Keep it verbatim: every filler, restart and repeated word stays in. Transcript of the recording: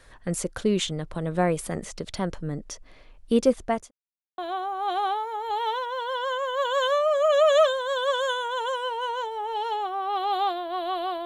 and seclusion upon a very sensitive temperament. Edith Better